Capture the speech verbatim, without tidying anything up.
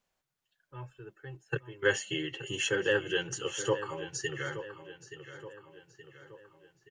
After the prince had been rescued, he showed evidence of Stockholm Syndrome.